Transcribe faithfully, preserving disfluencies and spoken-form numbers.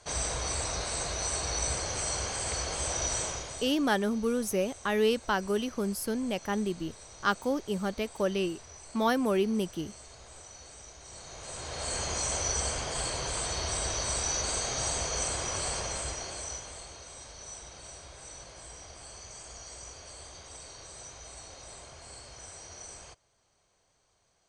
এই মানুহবোৰো যে আৰু এই পাগলী শুনচোন নেকান্দিবি আকৌ ইহঁতে কলেই মই মৰিম নেকি